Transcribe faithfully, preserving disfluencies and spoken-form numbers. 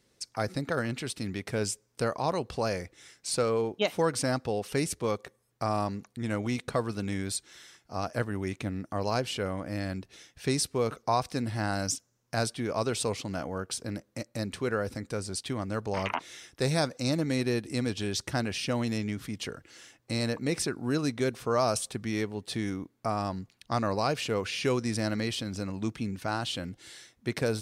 I think are interesting because they're autoplay. So, yeah. for example, Facebook, um, you know, we cover the news uh, every week in our live show, and Facebook often has, as do other social networks, and and Twitter, I think, does this too on their blog. They have animated images kind of showing a new feature. And it makes it really good for us to be able to, um, on our live show, show these animations in a looping fashion, because